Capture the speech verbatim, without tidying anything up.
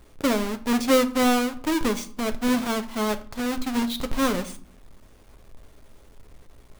There, until thou thinkest that we have had time to reach the palace.